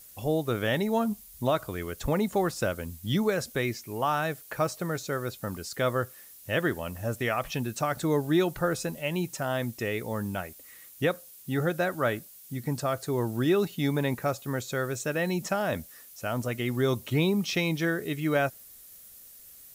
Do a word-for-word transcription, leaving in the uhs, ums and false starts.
hold of anyone? Luckily, with twenty-four seven U S based live customer service from Discover, everyone has the option to talk to a real person anytime, day or night. Yep, you heard that right. You can talk to a real human in customer service at any time. Sounds like a real game changer if you ask.